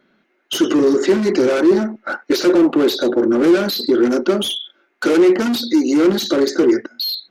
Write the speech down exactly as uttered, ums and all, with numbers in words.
Su producción literaria está compuesta por novelas y relatos, crónicas y guiones para historietas.